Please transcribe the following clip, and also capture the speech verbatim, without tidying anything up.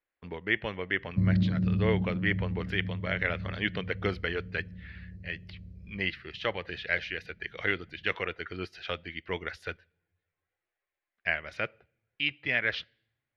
B pontból B pontból megcsináltad a dolgokat, B pontból C pontba el kellett volna jutnod, de közben jött egy, egy négyfős csapat, és elsüllyesztették a hajódat, és gyakorlatilag az összes addigi progresszed elveszett. Itt ilyen